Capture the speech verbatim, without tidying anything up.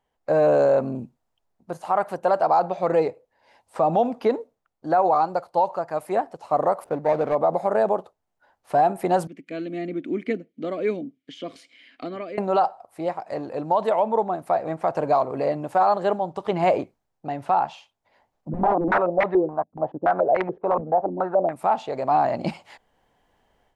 آم، بتتحرك في الثلاث ابعاد بحريه. فممكن لو عندك طاقه كافيه تتحرك في البعد الرابع بحريه برضه. فاهم؟ في ناس بتتكلم يعني بتقول كده، ده رايهم الشخصي. انا رايي انه لا، في ح- ال- الماضي عمره ما ينفع ما ينفع ترجع له، لان فعلا غير منطقي نهائي. ما ينفعش ترجع للماضي وانك مش هتعمل اي مشكله في الماضي، ده ما ينفعش يا جماعه يعني.